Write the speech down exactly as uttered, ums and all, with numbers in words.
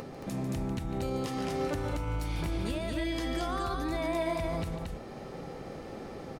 Niewygodne.